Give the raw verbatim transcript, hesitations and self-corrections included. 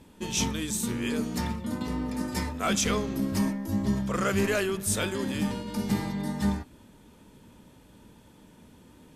Личный свет, на чем проверяются люди.